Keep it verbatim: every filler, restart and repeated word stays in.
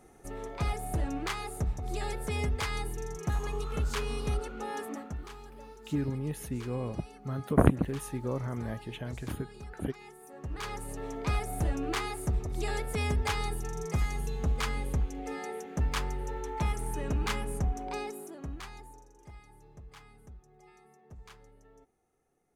گرونی سیگار، من تا فیلتر سیگار هم نکشم که فکر, فکر